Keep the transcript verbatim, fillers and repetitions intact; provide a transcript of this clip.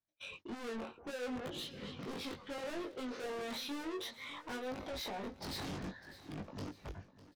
i juegos i s'exploren informacions a moltes arts.